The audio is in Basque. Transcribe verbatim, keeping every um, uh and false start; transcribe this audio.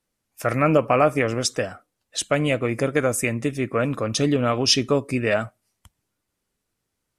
Fernando Palacios bestea, Espainiako Ikerketa Zientifikoen Kontseilu Nagusiko kidea.